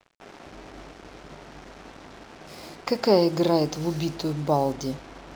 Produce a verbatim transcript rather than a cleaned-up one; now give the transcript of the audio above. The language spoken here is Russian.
какая играет в убитую балди